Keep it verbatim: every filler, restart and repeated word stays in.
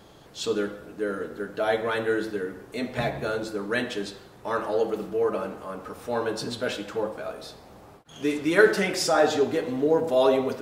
So their, their, their die grinders, their impact guns, their wrenches aren't all over the board on, on performance, especially torque values. The, the air tank size, you'll get more volume with